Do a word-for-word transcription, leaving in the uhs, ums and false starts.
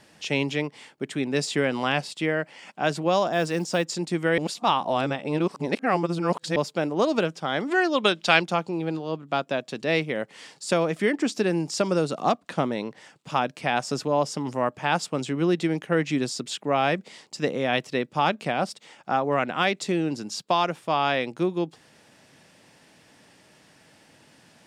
changing between this year and last year, as well as insights into various spotlight. We'll spend a little bit of time, very little bit of time talking even a little bit about that today here. So if you're interested in some of those upcoming podcasts, as well as some of our past ones, we really do encourage you to subscribe to the A I Today podcast. Uh, we're on iTunes and Spotify and Google